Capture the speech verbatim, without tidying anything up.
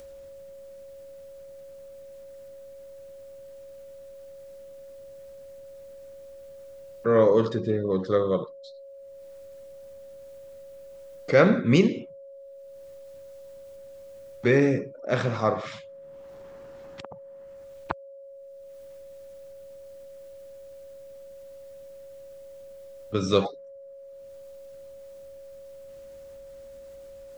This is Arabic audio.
اه قلت تاني، قلت لك غلط. كم مين؟ بآخر حرف. بالظبط.